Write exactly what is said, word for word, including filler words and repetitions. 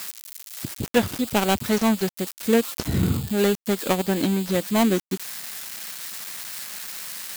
Surpris par la présence de cette flotte, Lasek ordonne immédiatement de quitter